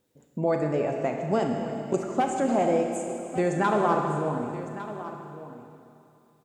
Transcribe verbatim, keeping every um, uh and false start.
more than they affect women. With cluster headaches, there's not a lot of warning.